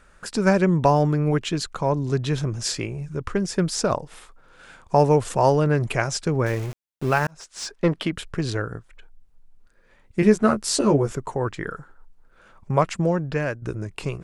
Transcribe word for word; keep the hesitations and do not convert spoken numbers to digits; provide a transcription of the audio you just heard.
Next to that embalming which is called legitimacy, the prince himself, although fallen and cast away, lasts and keeps preserved. It is not so with the courtier, much more dead than the king.